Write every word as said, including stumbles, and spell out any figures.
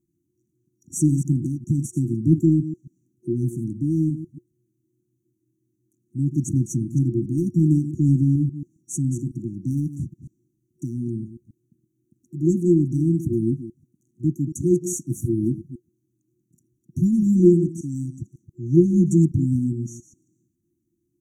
See after that catch Devin Booker away from the ball. Nurkic makes an incredible block on that play there. Suns get the ball back. Down. I believe they were down three. Booker takes a three. Put it on the clock. Really deep range.